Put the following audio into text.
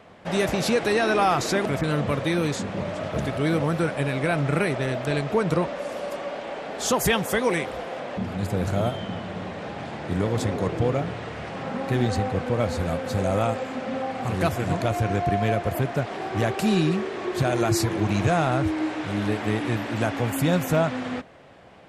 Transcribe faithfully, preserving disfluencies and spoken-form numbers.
diecisiete ya de la segunda en el partido y se ha constituido el momento en el gran rey de, del encuentro, Sofian Feghouli. En esta dejada y luego se incorpora, qué bien se incorpora, se la, se la da Alcácer, ¿no? Alcácer de primera perfecta. Y aquí, o sea, la seguridad y la confianza